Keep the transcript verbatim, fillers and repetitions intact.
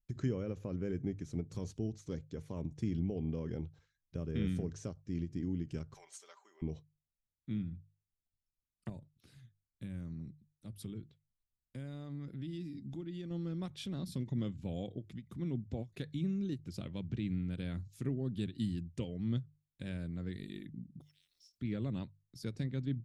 tycker jag i alla fall, väldigt mycket som en transportsträcka fram till måndagen. Där det mm. folk satt i lite olika konstellationer. Mm. Ja, um, absolut. Um, vi går igenom matcherna som kommer vara, och vi kommer nog baka in lite så här, vad brinner det frågor i dem eh, när vi går spelarna. Så jag tänker att vi